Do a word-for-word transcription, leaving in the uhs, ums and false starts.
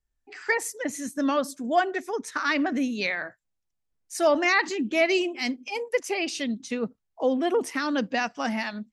Christmas is the most wonderful time of the year. So imagine getting an invitation to Oh Little Town of Bethlehem